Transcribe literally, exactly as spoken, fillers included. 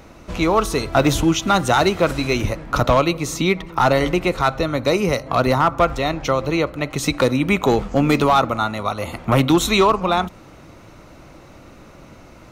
की ओर से अधिसूचना जारी कर दी गई है। खतौली की सीट आरएलडी के खाते में गई है और यहां पर जयंत चौधरी अपने किसी करीबी को उम्मीदवार बनाने वाले हैं। वहीं दूसरी ओर मुलायम